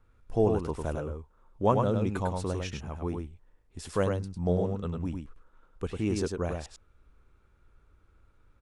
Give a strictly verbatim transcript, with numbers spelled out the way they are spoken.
Poor little fellow, one only consolation have we, his friends mourn and weep, but he is at rest.